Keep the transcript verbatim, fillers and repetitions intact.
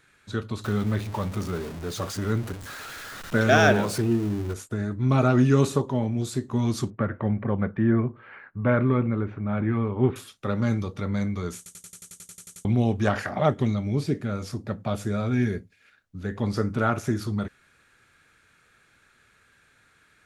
conciertos que dio en México antes de, de su accidente. Pero claro. sí, este, maravilloso como músico, súper comprometido. Verlo en el escenario, uff, tremendo, tremendo. Es cómo viajaba con la música, su capacidad de, de concentrarse y sumergirse